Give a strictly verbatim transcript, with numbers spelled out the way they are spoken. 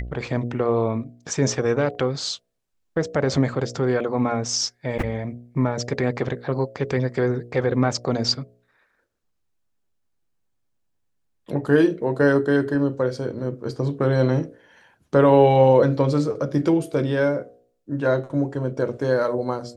Por ejemplo, ciencia de datos, pues para eso mejor estudio algo más, eh, más que tenga que ver, algo que tenga que ver, que ver más con eso. Ok, ok, ok, ok, me parece, me- está súper bien, ¿eh? Pero entonces, ¿a ti te gustaría ya como que meterte a algo más?